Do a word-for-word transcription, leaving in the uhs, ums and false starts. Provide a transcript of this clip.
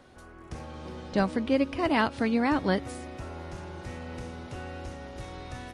Don't forget a cutout for your outlets.